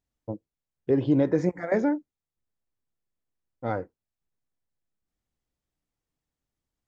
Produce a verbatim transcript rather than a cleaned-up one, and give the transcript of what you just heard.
¿El jinete sin cabeza? Ay.